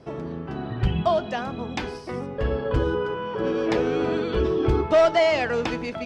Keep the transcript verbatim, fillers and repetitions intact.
o damos poder vivificar.